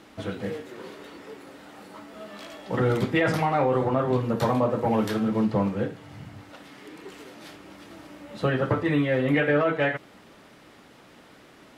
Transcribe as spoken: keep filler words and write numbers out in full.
சொல்லிட்டு ஒரு வித்தியாசமான ஒரு உணர்வு இந்த படம் பார்த்தப்போ உங்களுக்கு இருந்திருக்குன்னு தோணுது. ஸோ இதை பற்றி நீங்கள் எங்கிட்ட ஏதாவது கேட்க